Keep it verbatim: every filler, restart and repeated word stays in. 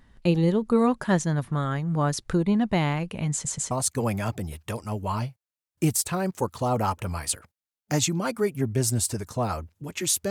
A little girl cousin of mine was put in a bag and costs going up and you don't know why? It's time for Cloud Optimizer. As you migrate your business to the cloud, what you're spending